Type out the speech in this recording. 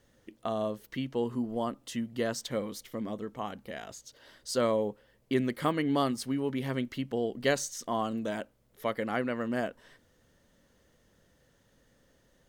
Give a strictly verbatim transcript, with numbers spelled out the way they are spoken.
of people who want to guest host from other podcasts. So in the coming months, we will be having people, guests on that fucking I've never met.